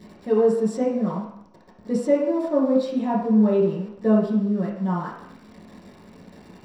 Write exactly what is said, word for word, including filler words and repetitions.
It was the signal, the signal for which he had been waiting, though he knew it not.